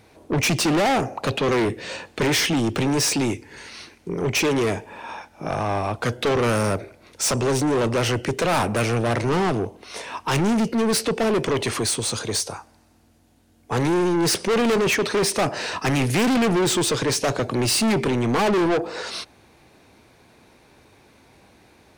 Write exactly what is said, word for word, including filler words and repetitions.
учителя, которые пришли и принесли учение, которое соблазнило даже Петра, даже Варнаву, они ведь не выступали против Иисуса Христа. Они не спорили насчет Христа. Они верили в Иисуса Христа как в Мессию, принимали Его.